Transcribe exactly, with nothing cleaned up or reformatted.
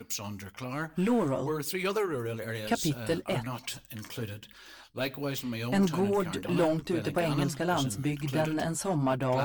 Laurel, kapitel ett. En gård långt ute på engelska landsbygden en sommardag